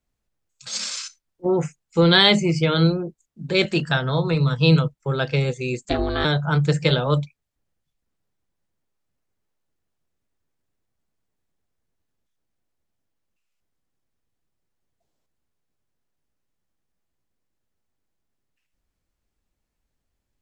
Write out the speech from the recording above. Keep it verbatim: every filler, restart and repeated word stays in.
Uf, fue una decisión de ética, ¿no? Me imagino, por la que decidiste una antes que la otra.